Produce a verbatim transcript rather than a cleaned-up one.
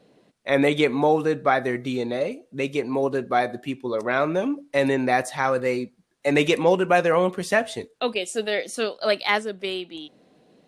And they get molded by their D N A. They get molded by the people around them. And then that's how they, and they get molded by their own perception. Okay, so they're, so like as a baby,